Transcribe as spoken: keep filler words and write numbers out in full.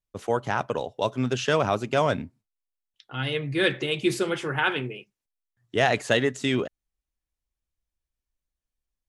Before Capital. Welcome to the show. How's it going? I am good. Thank you so much for having me. Yeah, excited to